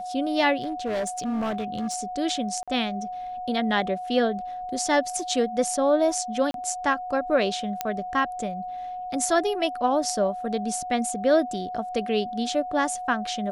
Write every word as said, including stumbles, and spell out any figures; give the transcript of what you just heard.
pecuniary interests in modern institutions tend, in another field, to substitute the soulless joint stock corporation for the captain, and so they make also for the dispensability of the great leisure class function of